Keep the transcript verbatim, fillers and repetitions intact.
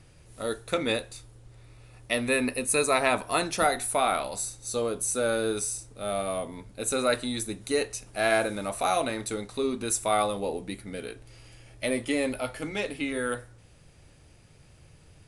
or commit, and then it says I have untracked files. So it says um, it says I can use the git add and then a file name to include this file and what will be committed. And again, a commit here